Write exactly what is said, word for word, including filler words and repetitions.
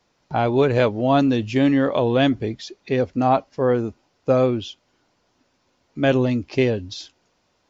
I would have won the Junior Olympics if not for those meddling kids.